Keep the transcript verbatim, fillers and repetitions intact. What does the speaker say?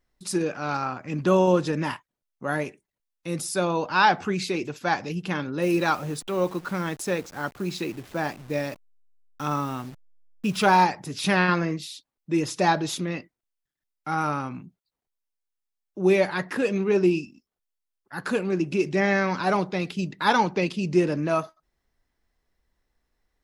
to uh, indulge in that, right? And so I appreciate the fact that he kind of laid out historical context. I appreciate the fact that um, he tried to challenge the establishment, um, where I couldn't really, I couldn't really get down. I don't think he, I don't think he did enough